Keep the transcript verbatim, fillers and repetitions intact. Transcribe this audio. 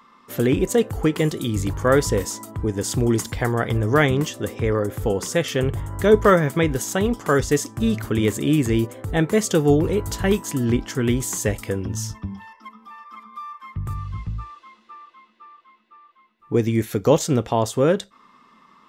Thankfully, it's a quick and easy process. With the smallest camera in the range, the Hero four Session, GoPro have made the same process equally as easy, and best of all, it takes literally seconds. Whether you've forgotten the password,